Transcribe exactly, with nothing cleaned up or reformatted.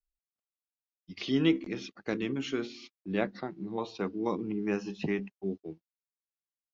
Die Klinik ist Akademisches Lehrkrankenhaus der Ruhr-Universität Bochum.